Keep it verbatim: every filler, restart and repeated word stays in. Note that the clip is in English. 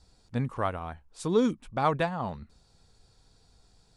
Then cried I, Salute! Bow down!